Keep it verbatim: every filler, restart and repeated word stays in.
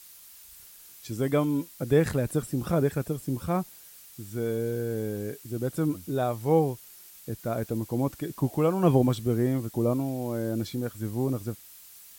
שזה גם הדרך לייצר שמחה, הדרך לייצר שמחה, זה, זה בעצם לעבור את, ה, את המקומות, כולנו נעבור משברים, וכולנו אנשים יחזבו, נחזב